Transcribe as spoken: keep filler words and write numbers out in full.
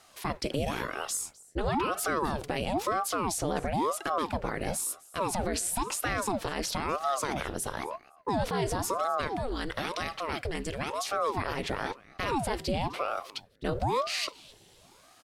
Up to eight hours. No wonder it's so loved by influencers, celebrities, and makeup artists. And has over six thousand five-star reviews on Amazon. Lumify is also the number one eye doctor recommended redness reliever eye drop, and it's F D A approved. No bleach,